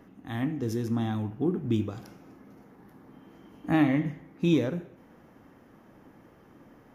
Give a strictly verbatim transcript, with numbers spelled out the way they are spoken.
and this is my output B bar. And here